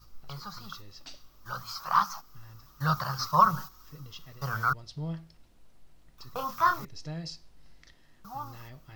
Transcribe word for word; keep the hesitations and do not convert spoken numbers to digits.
Eso sí, lo disfrazan, lo transforman, pero no. En cambio,